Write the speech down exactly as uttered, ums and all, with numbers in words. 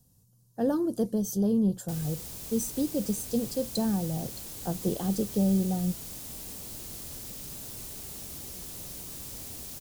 Along with the Besleney tribe, they speak a distinctive dialect of the Adyghe language.